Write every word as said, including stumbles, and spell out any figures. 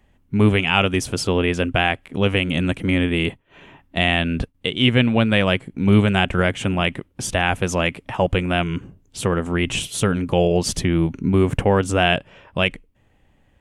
moving out of these facilities and back living in the community. And even when they like move in that direction, like staff is like helping them sort of reach certain goals to move towards that. Like